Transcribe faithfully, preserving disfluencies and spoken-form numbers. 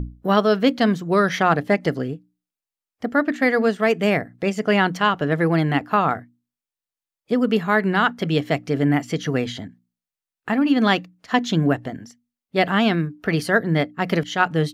While the victims were shot effectively, the perpetrator was right there, basically on top of everyone in that car. It would be hard not to be effective in that situation. I don't even like touching weapons, yet I am pretty certain that I could have shot those